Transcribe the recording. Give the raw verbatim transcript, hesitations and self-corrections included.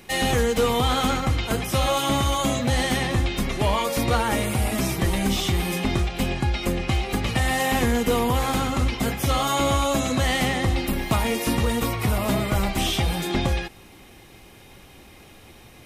Erdogan, a tall man, walks by his nation. Erdogan, a tall man, fights with corruption.